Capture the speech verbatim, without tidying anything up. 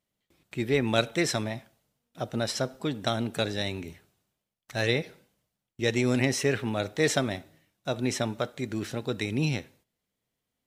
کہ وہ مرتے سمے اپنا سب کچھ دان کر جائیں گے۔ ارے یدی انہیں صرف مرتے سمے اپنی سمپتی دوسروں کو دینی ہے